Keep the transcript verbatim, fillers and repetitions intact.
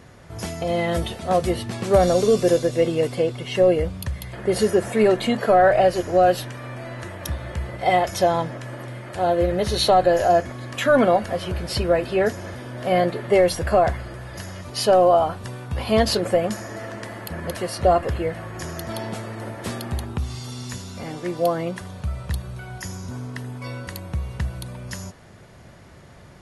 and I'll just run a little bit of the videotape to show you. This is the three oh two car as it was at um, uh, the Mississauga uh, terminal, as you can see right here, and there's the car. So, uh, handsome thing. Let's just stop it here and rewind.